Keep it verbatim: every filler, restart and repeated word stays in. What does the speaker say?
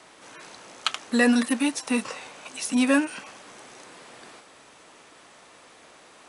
blend a little bit so that it's even.